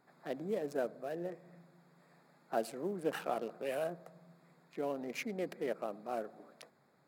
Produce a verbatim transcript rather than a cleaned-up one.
علی از اول از روز خلقت جانشین پیغمبر بود.